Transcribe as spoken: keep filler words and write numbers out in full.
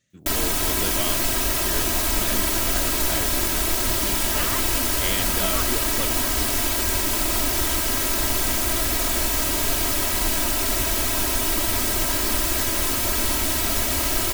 who will live on here. And uh, like,